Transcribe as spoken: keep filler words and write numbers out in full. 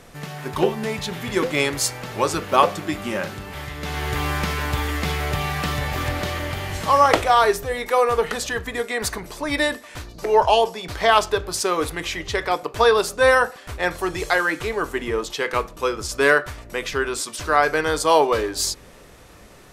The golden age of video games was about to begin. Alright guys, there you go, another History of Video Games completed. For all the past episodes, make sure you check out the playlist there, and for the Irate Gamer videos, check out the playlist there. Make sure to subscribe, and as always,